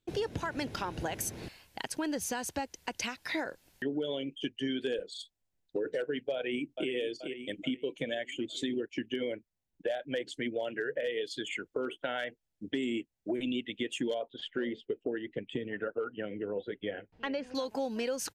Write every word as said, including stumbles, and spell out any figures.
the apartment complex. That's when the suspect attacked her. You're willing to do this where everybody is and people can actually see what you're doing. That makes me wonder, A, is this your first time? B, we need to get you off the streets before you continue to hurt young girls again. And this local middle school